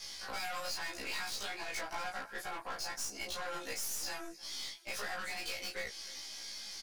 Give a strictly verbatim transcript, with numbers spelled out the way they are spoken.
about it all the time, that we have to learn how to drop out of our prefrontal cortex and into our limbic system if we're ever going to get any great